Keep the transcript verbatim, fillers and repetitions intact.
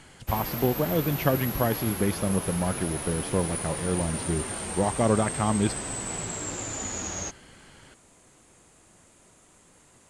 possible rather than charging prices based on what the market will bear, sort of like how airlines do. rock auto dot com is